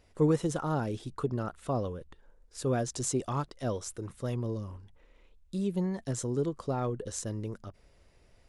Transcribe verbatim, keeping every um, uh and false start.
For with his eye he could not follow it, so as to see aught else than flame alone, even as a little cloud ascending up.